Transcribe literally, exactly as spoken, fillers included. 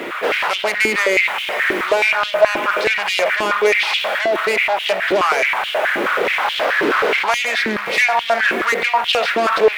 We need a ladder of opportunity upon which all people can fly. Ladies and gentlemen, we don't just want to